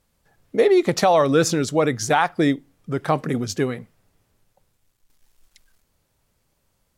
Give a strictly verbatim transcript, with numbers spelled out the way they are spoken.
Maybe you could tell our listeners what exactly the company was doing.